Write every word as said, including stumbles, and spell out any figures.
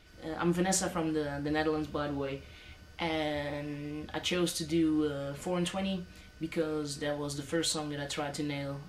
Uh, I'm Vanessa from the, the Netherlands, by the way, and I chose to do uh, four and twenty because that was the first song that I tried to nail